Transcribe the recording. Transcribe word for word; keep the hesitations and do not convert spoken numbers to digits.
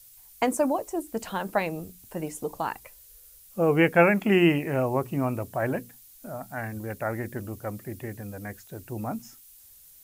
And so what does the time frame for this look like? Uh, we are currently uh, working on the pilot uh, and we are targeted to complete it in the next uh, two months.